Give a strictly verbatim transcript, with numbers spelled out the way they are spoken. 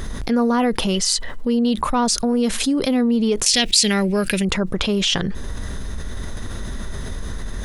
In the latter case, we need cross only a few intermediate steps in our work of interpretation.